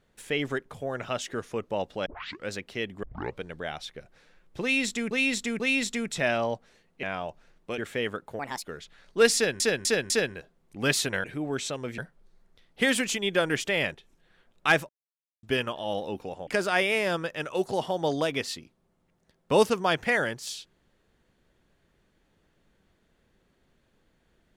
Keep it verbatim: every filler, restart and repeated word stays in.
favorite Cornhusker football player as a kid growing up in Nebraska. Please do, please do, please do tell now, but your favorite Cornhuskers. Listen, listen, listen, listen, listener, who were some of your... Here's what you need to understand. I've been all Oklahoma because I am an Oklahoma legacy. Both of my parents